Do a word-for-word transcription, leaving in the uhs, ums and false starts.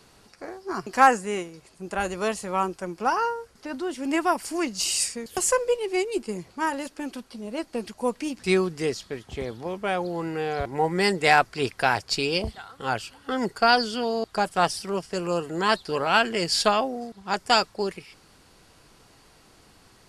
Na, în caz de, într-adevăr, se va întâmpla, te duci undeva, fugi. Sunt binevenite, mai ales pentru tineret, pentru copii. Știu despre ce e vorba, un moment de aplicație, așa, în cazul catastrofelor naturale sau atacuri